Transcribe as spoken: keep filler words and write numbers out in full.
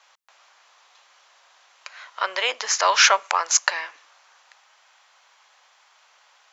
Андрей достал шампанское.